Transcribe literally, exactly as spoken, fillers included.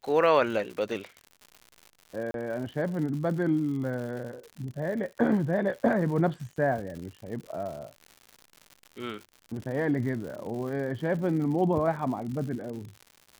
الكورة ولا البادل؟ آه، انا شايف ان البادل آه، متهيألي متهيألي هيبقوا نفس السعر، يعني مش هيبقى. امم متهيألي كده، وشايف ان الموضة رايحة مع البادل قوي.